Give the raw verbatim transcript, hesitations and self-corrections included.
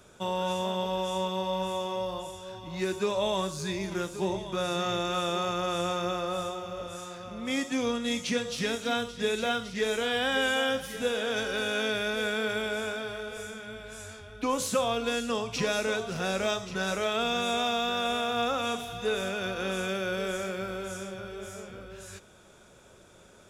یه دعا زیر قبه میدونی که چقدر دلم گرفته، دو سال نوکرت حرم نرفته.